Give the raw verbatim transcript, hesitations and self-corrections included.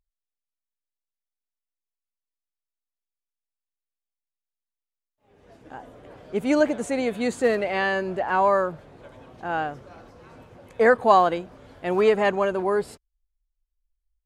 Uh, if you look at the city of Houston and our uh, air quality, and we have had one of the worst